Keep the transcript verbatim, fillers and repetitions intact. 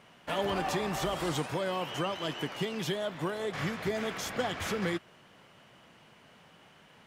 Now when a team suffers a playoff drought like the Kings have, Greg, you can expect some...